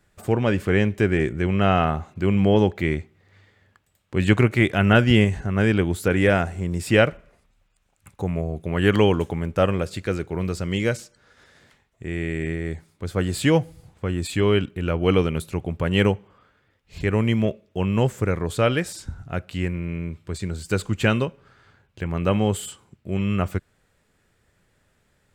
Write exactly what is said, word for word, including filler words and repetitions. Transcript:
forma diferente, de, de, una, de un modo que pues yo creo que a nadie, a nadie le gustaría iniciar. Como, como ayer lo, lo comentaron las chicas de Corundas Amigas, eh, pues falleció, falleció el, el abuelo de nuestro compañero Jerónimo Onofre Rosales, a quien, pues si nos está escuchando, le mandamos un afecto